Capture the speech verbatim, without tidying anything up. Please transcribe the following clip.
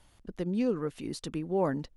But the mule refused to be warned.